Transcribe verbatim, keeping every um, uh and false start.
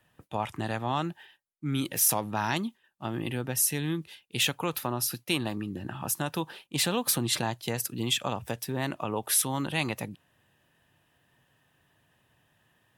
partnere van, mi, szabvány, amiről beszélünk, és akkor ott van az, hogy tényleg minden használható, és a Loxon is látja ezt, ugyanis alapvetően a Loxon rengeteg